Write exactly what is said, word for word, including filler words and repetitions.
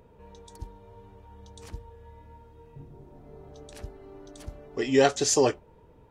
But you have to select